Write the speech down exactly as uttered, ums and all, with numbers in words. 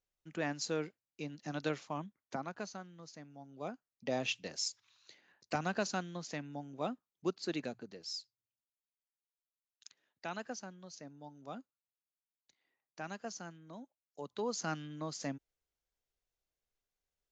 to answer in another form. Tanaka-san no senmon wa dash desu. Tanaka-san no senmon wa butsurigaku desu. Tanaka-san no senmon wa Tanaka-san no otou-san no senmon